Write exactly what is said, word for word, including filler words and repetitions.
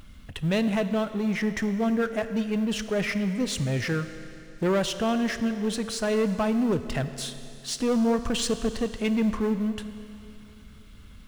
And men had not leisure to wonder at the indiscretion of this measure. Their astonishment was excited by new attempts, still more precipitate and imprudent.